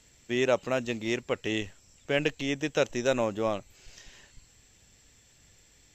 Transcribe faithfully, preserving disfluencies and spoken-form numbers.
ਵੀਰ ਆਪਣਾ ਜੰਗੀਰ ਭੱਟੀ, ਪਿੰਡ ਕੀਰ ਦੀ ਧਰਤੀ ਦਾ ਨੌਜਵਾਨ।